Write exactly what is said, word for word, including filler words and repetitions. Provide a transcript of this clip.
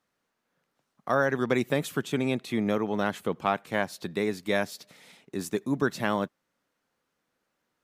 All right, everybody. Thanks for tuning in to Notable Nashville Podcast. Today's guest is the uber talent